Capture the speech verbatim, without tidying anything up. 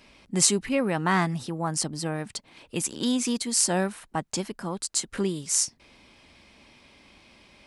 The superior man, he once observed, is easy to serve but difficult to please.